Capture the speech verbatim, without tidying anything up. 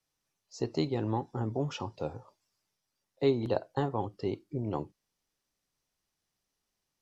C'est également un bon chanteur, et il a inventé une langue.